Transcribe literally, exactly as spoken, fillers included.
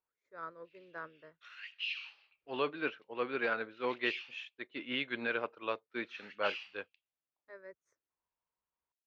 şu an o gündemde. Olabilir, olabilir. Yani bize o geçmişteki iyi günleri hatırlattığı için belki de. Evet.